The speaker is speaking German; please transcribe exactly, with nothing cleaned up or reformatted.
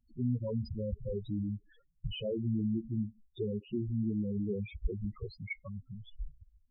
Innenraumswert die Verschiebungen mit der Kirchengemeinde entsprechend kostenschwankend.